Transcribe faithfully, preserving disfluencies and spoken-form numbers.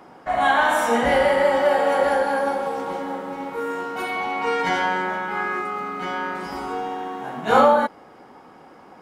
myself. I know